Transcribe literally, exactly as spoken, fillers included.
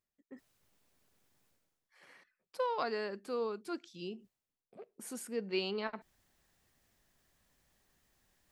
Estou, olha, estou estou aqui, sossegadinha,